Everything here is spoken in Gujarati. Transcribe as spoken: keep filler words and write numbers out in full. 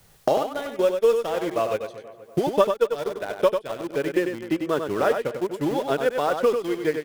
ઓનલાઈન વર્ક તો સારી બાબત છે. હું ફક્ત મારું લેપટોપ ચાલુ કરીને મીટિંગમાં જોડાઈ શકું છું અને પાછો સૂઈ જઈશ.